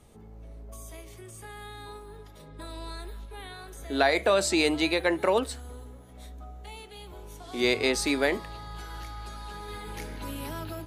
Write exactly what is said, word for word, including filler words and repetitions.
light और CNG के controls, ये एसी वेंट,